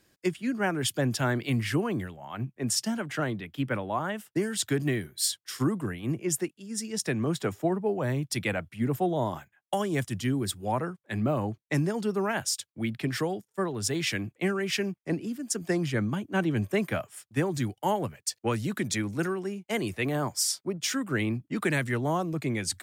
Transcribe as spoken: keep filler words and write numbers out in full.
If you'd rather spend time enjoying your lawn instead of trying to keep it alive, there's good news. TruGreen is the easiest and most affordable way to get a beautiful lawn. All you have to do is water and mow, and they'll do the rest. Weed control, fertilization, aeration, and even some things you might not even think of. They'll do all of it, while you can do literally anything else. With TruGreen, you can have your lawn looking as